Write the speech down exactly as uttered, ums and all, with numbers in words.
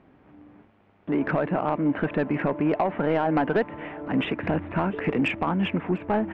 Heute Abend trifft der B V B auf Real Madrid. Ein Schicksalstag für den spanischen Fußball.